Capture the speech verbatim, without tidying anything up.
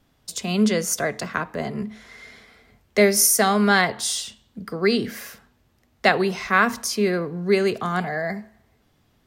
changes start to happen, there's so much grief that we have to really honor